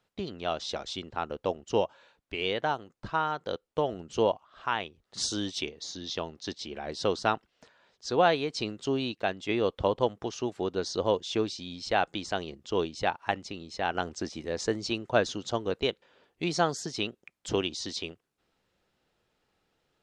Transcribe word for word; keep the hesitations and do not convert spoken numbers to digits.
定要小心他的动作，别让他的动作害师姐师兄自己来受伤。此外，也请注意，感觉有头痛不舒服的时候，休息一下，闭上眼坐一下，安静一下，让自己的身心快速充个电。遇上事情，处理事情。